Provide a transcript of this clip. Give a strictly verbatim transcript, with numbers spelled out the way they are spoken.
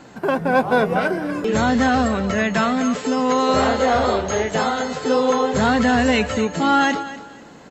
Radha on the dance floor, Radha on the dance floor, Radha likes to party.